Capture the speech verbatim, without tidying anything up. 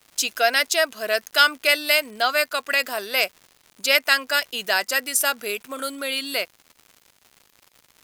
चिकनाचें भरतकाम केल्ले नवे कपडे घाल्ले जे तांकां ईदाच्या दिसा भेट म्हणून मेळिल्ले.